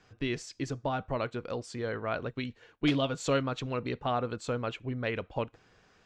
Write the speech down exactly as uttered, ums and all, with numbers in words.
this is a byproduct of L C O, right? Like we we love it so much and want to be a part of it so much. We made a podcast.